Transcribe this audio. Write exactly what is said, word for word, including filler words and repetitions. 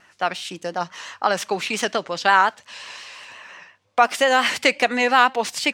starší teda, ale zkouší se to pořád. Pak teda ty krmivá postři